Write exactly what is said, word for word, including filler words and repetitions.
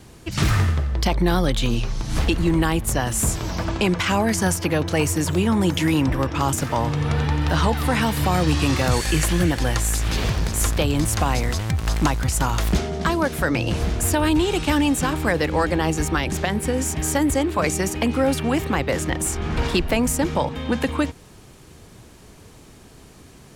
Technology, it unites us, empowers us to go places we only dreamed were possible. The hope for how far we can go is limitless. Stay inspired. Microsoft. I work for me, so I need accounting software that organizes my expenses, sends invoices, and grows with my business. Keep things simple with the quick